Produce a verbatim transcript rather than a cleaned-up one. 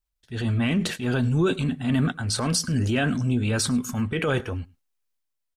Das Experiment wäre nur in einem ansonsten leeren Universum von Bedeutung.